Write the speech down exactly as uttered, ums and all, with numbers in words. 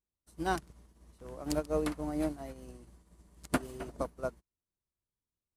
na. So ang gagawin ko ngayon ay ipa-plug